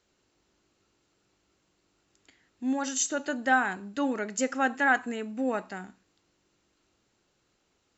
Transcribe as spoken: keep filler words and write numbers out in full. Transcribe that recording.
может что то да дура где квадратные бота